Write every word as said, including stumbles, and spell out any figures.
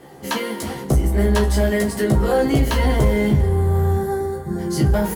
Si c'est le challenge de bonifier, j'ai pas